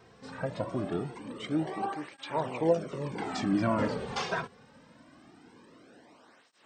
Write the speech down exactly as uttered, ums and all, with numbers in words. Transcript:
살짝 홀드. 지금 아, 좋아요. 지금 이 상황에서 딱